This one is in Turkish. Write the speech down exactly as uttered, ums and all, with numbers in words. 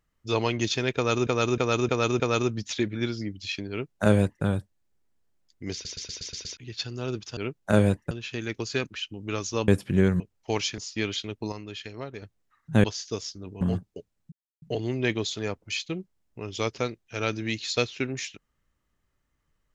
Zaman geçene kadar da kadar da kadar da kadar da kadar da bitirebiliriz gibi düşünüyorum. Evet, evet, Mesela geçenlerde bir tane evet, hani şey Legosu yapmıştım. Bu biraz daha evet biliyorum. Porsche'nin yarışında kullandığı şey var ya. Evet. Basit aslında bu. Hı. O- o- onun Legosunu yapmıştım. Zaten herhalde bir iki saat sürmüştü.